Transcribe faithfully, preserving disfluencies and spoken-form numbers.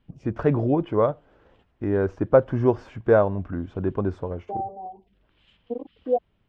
C'est très gros, tu vois. Et euh, c'est pas toujours super non plus. Ça dépend des soirées, je trouve.